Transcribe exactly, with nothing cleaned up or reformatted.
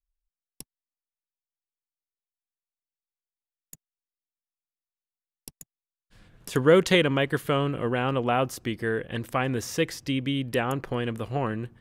To rotate a microphone around a loudspeaker and find the six D B down point of the horn,